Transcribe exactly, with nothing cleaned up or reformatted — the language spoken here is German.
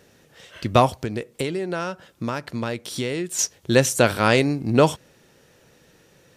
Die Bauchbinde. Elena mag Malkiels Lästereien noch